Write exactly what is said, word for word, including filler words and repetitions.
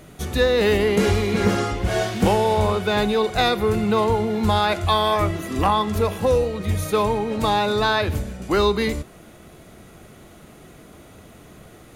Stay more than you'll ever know. My arms long to hold you so. My life will be